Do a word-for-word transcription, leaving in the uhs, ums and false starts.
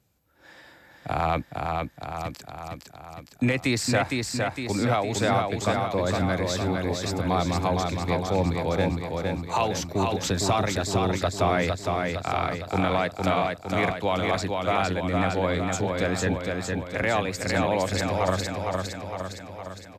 Ää, ää, ää, ää, netissä, netissä, kun yhä useampi katsoo esimerkiksi uutisista maailman hauskimpien koomikoiden hauskuutuksen sarjasuuta tai, tai ää, kun ne laittaa virtuaalilasit päälle, niin ne voi suhteellisen realistisen oloisesti harrastaa.